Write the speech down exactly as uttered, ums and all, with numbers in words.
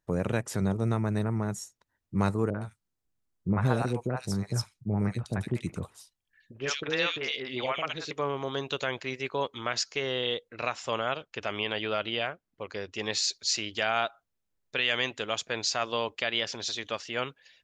poder reaccionar de una manera más madura, más a largo plazo en estos momentos tan críticos. Yo creo que igual para ese tipo de momento tan crítico, más que razonar, que también ayudaría, porque tienes, si ya previamente lo has pensado qué harías en esa situación,